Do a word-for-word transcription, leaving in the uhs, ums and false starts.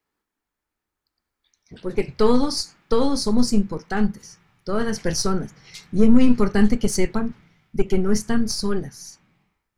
Porque todos, todos somos importantes, todas las personas. Y es muy importante que sepan de que no están solas.